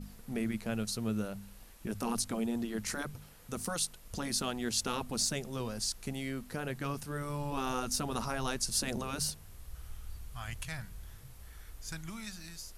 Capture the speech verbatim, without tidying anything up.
maybe kind of some of the your thoughts going into your trip. The first place on your stop was Saint Louis. Can you kind of go through uh, some of the highlights of Saint Louis? I can. Saint Louis is